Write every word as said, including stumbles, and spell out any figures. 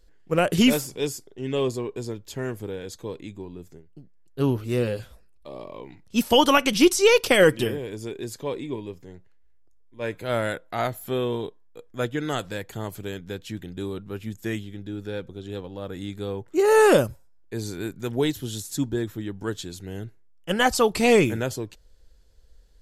When I he That's, it's you know it's a it's a term for that. It's called ego lifting. Oh yeah. Um, he folded like a G T A character. Yeah, it's a, it's called ego lifting. Like, all right, I feel like you're not that confident that you can do it, but you think you can do that because you have a lot of ego. Yeah. Is the weights was just too big for your britches, man. And that's okay. And that's okay.